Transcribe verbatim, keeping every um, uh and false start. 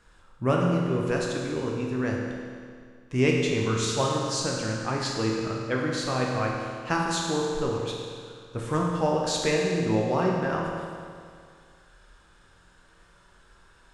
running into a vestibule at either end. The egg chamber slung in the center and isolated on every side by half a score of pillars, the front hall expanding into a wide mouth